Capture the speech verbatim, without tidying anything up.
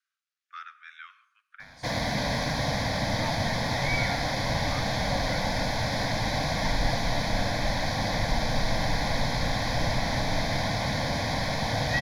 para melhor compreensão.